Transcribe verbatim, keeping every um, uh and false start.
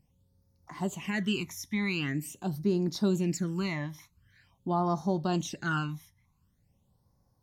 has had the experience of being chosen to live while a whole bunch of